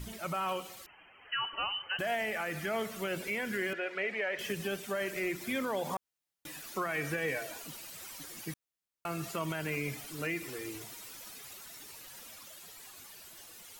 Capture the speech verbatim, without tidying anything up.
about today, I joked with Andrea that maybe I should just write a funeral hymn for Isaiah. We've done so many lately.